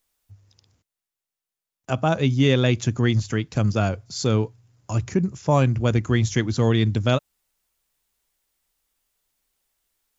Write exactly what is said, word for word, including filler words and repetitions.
about a year later, Green Street comes out. So I couldn't find whether Green Street was already in development.